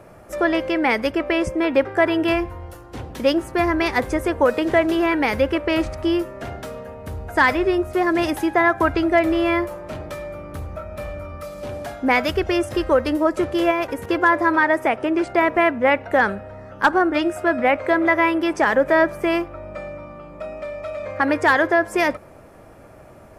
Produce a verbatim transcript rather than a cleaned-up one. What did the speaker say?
इसको लेके मैदे के पेस्ट में डिप करेंगे। रिंग्स पे हमें अच्छे से कोटिंग करनी है मैदे के पेस्ट की। सारी रिंग्स पे हमें इसी तरह कोटिंग करनी है। मैदे के पेस्ट की कोटिंग हो चुकी है। इसके बाद हमारा सेकंड स्टेप है ब्रेड क्रम्ब। अब हम रिंग्स पर ब्रेड क्रम्ब लगाएंगे चारों तरफ से। हमें चारों तरफ से